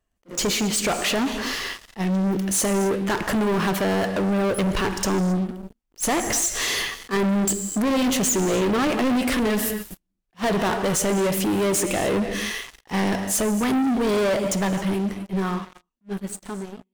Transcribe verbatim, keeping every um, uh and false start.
the tissue structure. Um, so that can all have a, a real impact on sex. And really interestingly, and I only kind of heard about this only a few years ago, uh, so when we're developing in our mother's tummy,